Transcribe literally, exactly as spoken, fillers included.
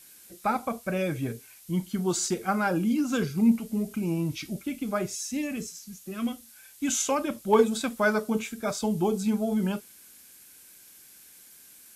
etapa prévia em que você analisa junto com o cliente o que, que vai ser esse sistema e só depois você faz a quantificação do desenvolvimento.